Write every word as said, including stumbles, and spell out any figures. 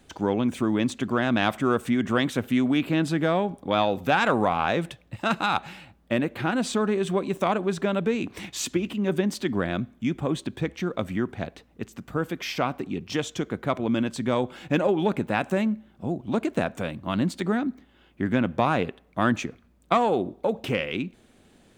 Scrolling through Instagram after a few drinks a few weekends ago? Well, that arrived. And it kind of sort of is what you thought it was going to be. Speaking of Instagram, you post a picture of your pet. It's the perfect shot that you just took a couple of minutes ago. And oh, look at that thing. Oh, look at that thing on Instagram. You're going to buy it, aren't you? Oh, okay.